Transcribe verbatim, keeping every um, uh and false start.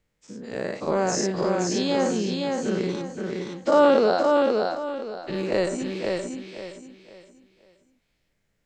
eh, los días, días, todo, todo,